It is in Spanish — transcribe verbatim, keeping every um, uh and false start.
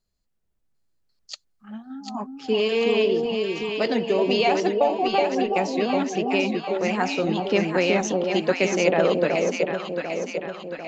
Ah, ok. Bueno, yo vi hace poco una publicación, así que pues asumí que fue hace poquito que se graduó, pero